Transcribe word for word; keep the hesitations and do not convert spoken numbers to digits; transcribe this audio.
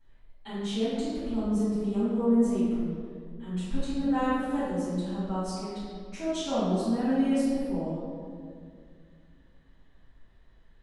And she emptied the plums into the young woman's apron, and putting the bag of feathers into her basket, trudged on as merrily as before.